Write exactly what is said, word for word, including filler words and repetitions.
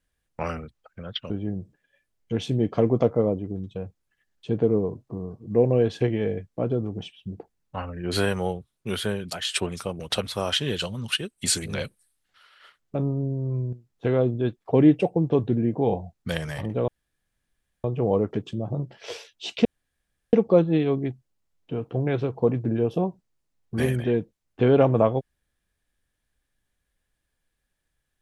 아유, 당연하죠. 요즘 열심히 갈고 닦아가지고 이제 제대로 그 러너의 세계에 빠져들고 싶습니다. 아, 요새 뭐, 요새 날씨 좋으니까 뭐 참가하실 예정은 혹시 있으신가요? 네. 한 제가 이제 거리 조금 더 늘리고 네네. 당장은 좀 어렵겠지만 한 십 킬로미터까지 여기 저 동네에서 거리 늘려서 물론 네네. 이제 대회를 한번 나가고